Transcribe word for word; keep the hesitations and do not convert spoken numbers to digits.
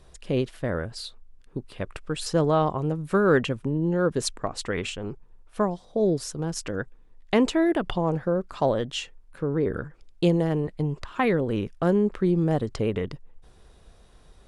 Kate Ferris, who kept Priscilla on the verge of nervous prostration for a whole semester, entered upon her college career in an entirely unpremeditated